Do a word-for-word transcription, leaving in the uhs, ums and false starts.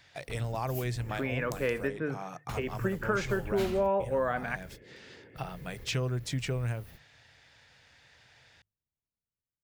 in a lot of ways in my between, own okay, life, this right? is uh, a I'm, precursor I'm to a wall, you know, or I'm I have, uh, my children, two children have